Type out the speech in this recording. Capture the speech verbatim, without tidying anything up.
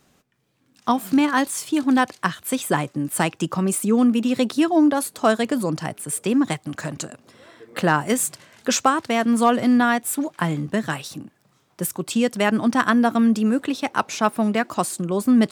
Auf mehr als vierhundertachtzig Seiten zeigt die Kommission, wie die Regierung das teure Gesundheitssystem retten könnte. Klar ist, gespart werden soll in nahezu allen Bereichen. Diskutiert werden unter anderem die mögliche Abschaffung der kostenlosen Mittel.